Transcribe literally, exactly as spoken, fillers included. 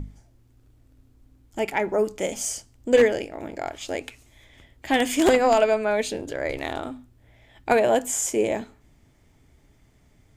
Like, I wrote this. Literally, oh my gosh, like, kind of feeling a lot of emotions right now. Okay, let's see.